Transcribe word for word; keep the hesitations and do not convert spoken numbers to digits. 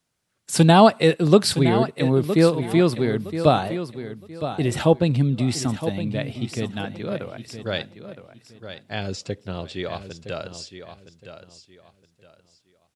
So now it looks so weird, it and it feel, weird, feels weird, feel, but, feels weird, but it is helping him do something that he could not do otherwise. Right, right. As technology often does.